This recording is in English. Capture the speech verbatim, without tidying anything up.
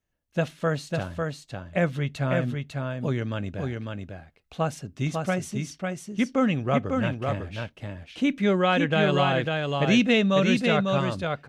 The first the time. The first time. Every time. Every time. Or your money back. Or your money back. Plus at these Plus prices. At these prices. You're burning rubber, You're burning not rubber, cash. Not cash. Keep your ride Keep or die alive at ebay motors dot com.